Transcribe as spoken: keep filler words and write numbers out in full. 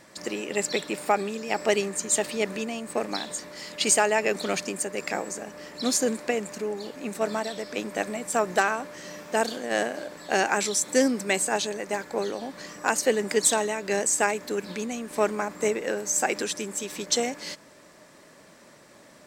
respectiv familia, părinții, să fie bine informați și să aleagă în cunoștință de cauză. Nu sunt pentru informarea de pe internet sau da, dar uh, ajustând mesajele de acolo, astfel încât să aleagă site-uri bine informate, uh, site-uri științifice.